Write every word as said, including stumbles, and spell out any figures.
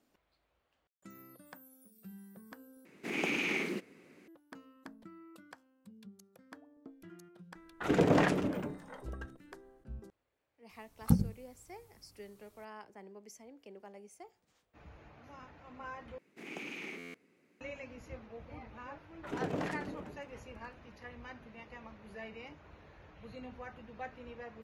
ৰেহাৰ class চলি আছে ষ্টুডেণ্টৰ পৰা জানিব বিচাৰিম কেনেকুৱা লাগিছে আমাৰ ভালেই লাগিছে বহুত ভাল আৰু টিচাৰ চবচে বেছি ভাল টিচাৰ ইমান ধুনীয়াকৈ আমাক বুজাই দিয়ে বুজি নোপোৱাটো দুবাৰ তিনিবাৰ